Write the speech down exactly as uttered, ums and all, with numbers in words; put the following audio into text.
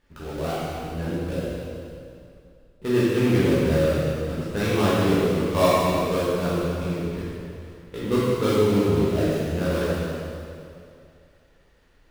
Go out and then bed. It is singular there, and the same idea of the party broke down between the two. It looked so gloomy, like